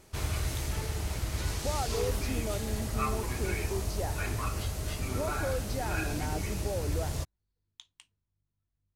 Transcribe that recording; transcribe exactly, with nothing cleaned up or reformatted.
Bọọlụ ojii nọ n'ihu nwoke ojii a. Nwoke ojii a nọ n'azụ bọọlụ a.